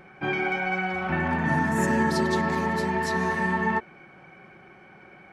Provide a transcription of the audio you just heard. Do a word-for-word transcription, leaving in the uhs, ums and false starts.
Seems such a